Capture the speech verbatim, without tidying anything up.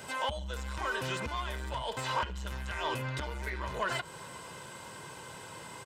All this carnage is my fault. Hunt him down. Don't be remorseful.